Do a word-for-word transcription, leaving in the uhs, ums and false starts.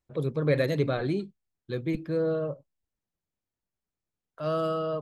Perbedaannya di Bali lebih ke eh,